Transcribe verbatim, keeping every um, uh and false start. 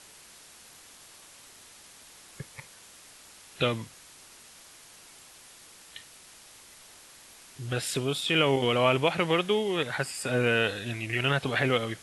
طب بس بصي، لو لو على البحر برضو حاسس آه، يعني اليونان هتبقى حلوة قوي.